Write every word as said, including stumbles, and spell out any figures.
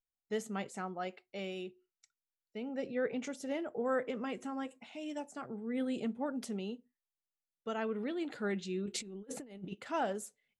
this might sound like a thing that you're interested in, or it might sound like, hey, that's not really important to me, but I would really encourage you to listen in, because